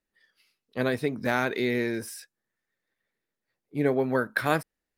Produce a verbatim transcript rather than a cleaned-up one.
And I think that is, you know, when we're constantly